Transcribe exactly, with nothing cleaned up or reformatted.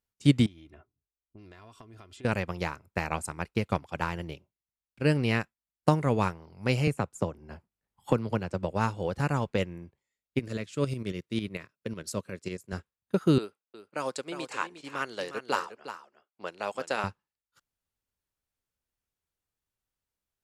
ที่ดีเนาะแม้ว่าเขามีความเชื่ออะไรบางอย่างแต่เราสามารถเกลี้ยกล่อมเขาได้นั่นเองเรื่องนี้ต้องระวังไม่ให้สับสนนะคนบางคนอาจจะบอกว่าโหถ้าเราเป็น intellectual humility เนี่ยเป็นเหมือนโซเคราติสนะก็คือเราจะไม่มีฐานที่มั่นเลยหรือเปล่าเหมือนเราก็จะ